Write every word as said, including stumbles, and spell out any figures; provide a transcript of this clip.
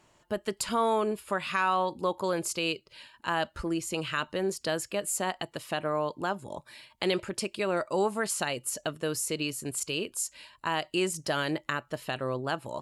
But the tone for how local and state uh, policing happens does get set at the federal level. And in particular, oversights of those cities and states uh, is done at the federal level.